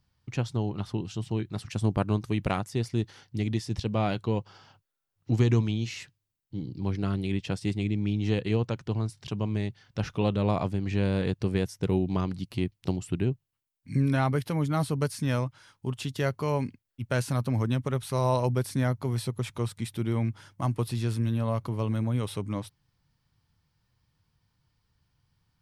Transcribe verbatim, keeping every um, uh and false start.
současnou, na, současnou, na současnou pardon, tvoji práci, jestli někdy si třeba jako uvědomíš, možná někdy častěji, někdy míň, že jo, tak tohle třeba mi ta škola dala a vím, že je to věc, kterou mám díky tomu studiu? Já bych to možná zobecnil. Určitě jako I P se na tom hodně podepsal, ale obecně jako vysokoškolský studium mám pocit, že změnilo jako velmi moji osobnost.